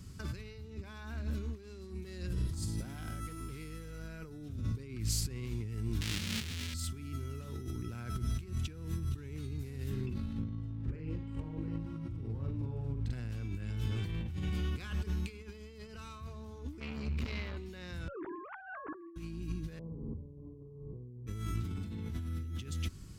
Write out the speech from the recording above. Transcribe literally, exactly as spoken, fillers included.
I think I will miss. I can hear that old bass singing, sweet and low, like a gift you're bringing. Play it for me one more time now. Got to give it all we can now. Leave it. Just